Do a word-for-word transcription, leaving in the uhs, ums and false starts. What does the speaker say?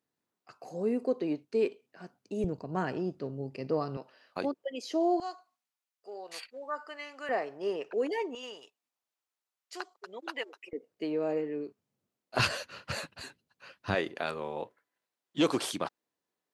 あ、こういうこと言って、あ、いいのか、まあ、いいと思うけど、あの、はい。ほんとに小学校の高学年ぐらいに、親にちょっと飲んでおけって言われる。はい、あの、よく聞きま